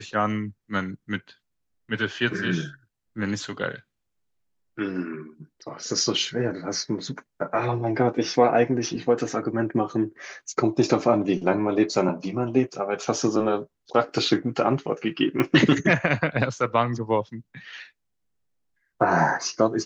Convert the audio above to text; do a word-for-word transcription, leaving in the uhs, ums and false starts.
Jahren, man, mit Mitte vierzig, wäre nicht so geil. Hm. Oh, es ist so schwer. Du hast einen super. Ah, mein Gott, ich war eigentlich, ich wollte das Argument machen, es kommt nicht darauf an, wie lange man lebt, sondern wie man lebt, aber jetzt hast du so eine praktische, gute Antwort gegeben. Aus der Bahn geworfen. Ah, ich glaube, ich,